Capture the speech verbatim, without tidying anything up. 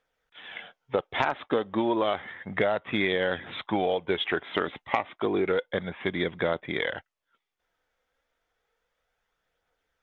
The Pascagoula-Gautier School District serves Pascagoula and the city of Gautier.